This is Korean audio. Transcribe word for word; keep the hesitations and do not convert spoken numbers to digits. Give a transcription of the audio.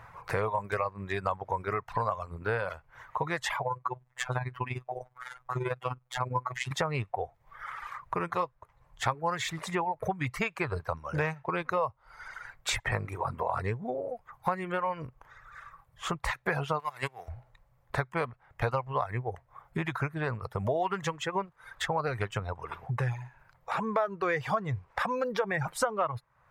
대외관계라든지 남북관계를 풀어나갔는데 거기에 차관급 차장이 둘이 있고 그 위에 또 장관급 실장이 있고 그러니까 장관은 실질적으로 그 밑에 있게 됐단 말이에요. 네. 그러니까 집행기관도 아니고 아니면은 무슨 택배 회사도 아니고 택배 배달부도 아니고 일이 그렇게 되는 것 같아요. 모든 정책은 청와대가 결정해버리고. 네. 한반도의 현인, 판문점의 협상가로